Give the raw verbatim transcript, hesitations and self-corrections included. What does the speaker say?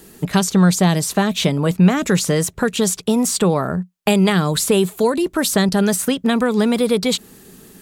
Customer satisfaction with mattresses purchased in-store. And now save forty percent on the Sleep Number limited edition